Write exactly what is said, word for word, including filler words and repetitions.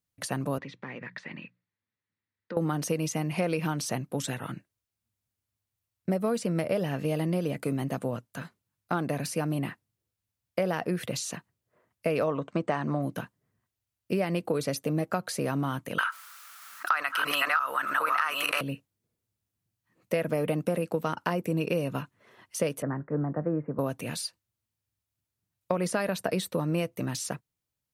vuotispäiväkseni. Tumman sinisen Heli Hansen puseron. Me voisimme elää vielä neljäkymmentä vuotta, Anders ja minä. Elää yhdessä. Ei ollut mitään muuta. Iän ikuisesti me kaksi ja maatila. Ainakin niin kauan kuin äiti eli. Terveyden perikuva äitini Eeva, seitsemänkymmentäviisivuotias. Oli sairasta istua miettimässä,